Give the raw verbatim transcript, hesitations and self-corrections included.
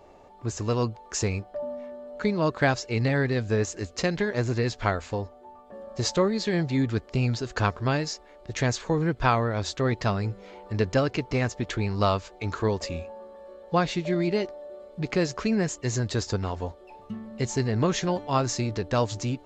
was the little saint. Greenwald crafts a narrative that is as tender as it is powerful. The stories are imbued with themes of compromise, the transformative power of storytelling, and the delicate dance between love and cruelty. Why should you read it? Because Cleanness isn't just a novel. It's an emotional odyssey that delves deep